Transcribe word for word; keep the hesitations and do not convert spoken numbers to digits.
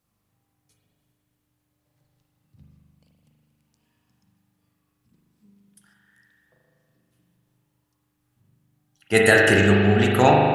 ¿Qué tal, querido público?